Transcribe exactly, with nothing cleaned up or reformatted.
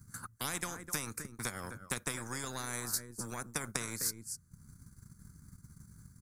I don't think, though, that they realize what their base